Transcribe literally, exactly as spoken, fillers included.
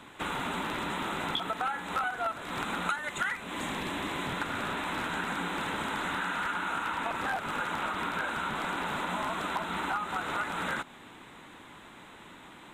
On the back side of it. By the tree. Oh, that's right.